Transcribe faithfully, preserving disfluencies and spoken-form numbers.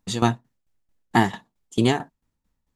ใช่ปะอ่ะทีเนี้ย